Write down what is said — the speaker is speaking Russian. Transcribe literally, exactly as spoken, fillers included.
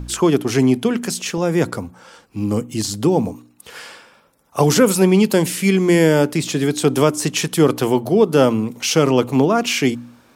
Сходят уже не только с человеком, но и с домом. А уже в знаменитом фильме тысяча девятьсот двадцать четвёртого года «Шерлок-младший»